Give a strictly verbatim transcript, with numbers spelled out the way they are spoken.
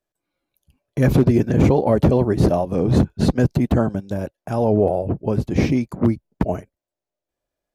After the initial artillery salvos, Smith determined that Aliwal was the Sikh weak point.